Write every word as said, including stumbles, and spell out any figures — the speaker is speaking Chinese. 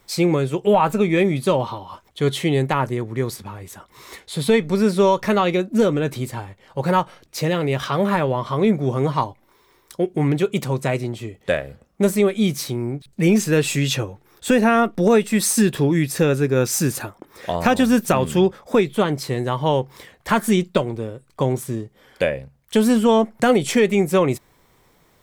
新闻说哇这个元宇宙好啊，就去年大跌五六十趴以上，所以不是说看到一个热门的题材，我看到前两年航海王航运股很好，我我们就一头栽进去。对，那是因为疫情临时的需求，所以他不会去试图预测这个市场，哦、他就是找出会赚钱，嗯、然后他自己懂的公司。对，就是说当你确定之后，你